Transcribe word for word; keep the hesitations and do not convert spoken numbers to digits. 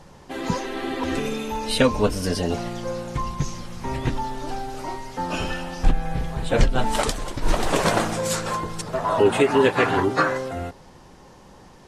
小果子在这里。小果子，红锤正在开屏。